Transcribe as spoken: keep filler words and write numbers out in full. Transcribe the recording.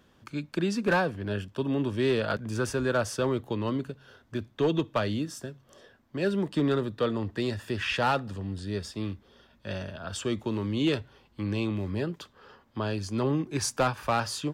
Crise grave, né? Todo mundo vê a desaceleração econômica de todo o país, né? Mesmo que a União da Vitória não tenha fechado, vamos dizer assim, é, a sua economia em nenhum momento, mas não está fácil